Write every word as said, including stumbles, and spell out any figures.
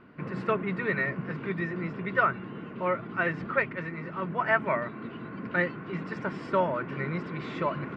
to stop you doing it as good as it needs to be done, or as quick as it needs, or whatever. It, he's just a sod, and he needs to be shot in the